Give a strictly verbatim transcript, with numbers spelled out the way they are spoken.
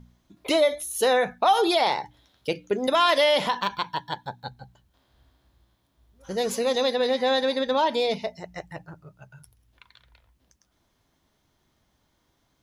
Did it, sir? Oh, yeah! Kick in the body! Ha ha ha ha ha ha. The body.